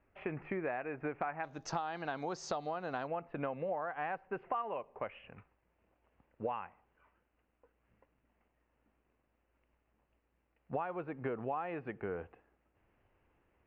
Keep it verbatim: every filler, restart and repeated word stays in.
To that is, if I have the time and I'm with someone and I want to know more, I ask this follow-up question. Why? Why was it good? Why is it good?